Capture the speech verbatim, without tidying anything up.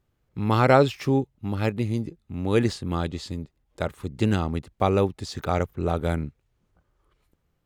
مہراز چھُ مہرینہِ ہٕنٛدِ مٲلِس ماجہِ سٕنٛدِ طرفہٕ دِنہٕ آمٕتۍ پَلو تہٕ سکارف لاگان۔